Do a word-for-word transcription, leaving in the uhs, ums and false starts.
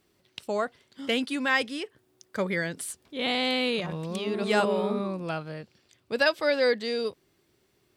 Four. Thank you, Maggie. Coherence. Yay. Oh, beautiful. Yep. Love it. Without further ado,